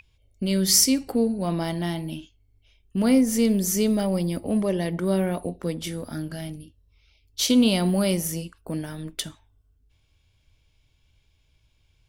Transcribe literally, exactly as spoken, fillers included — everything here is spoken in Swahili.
Ni usiku wa manane. Mwezi mzima wenye umbo la duara upo juu angani. Chini ya mwezi kuna mto.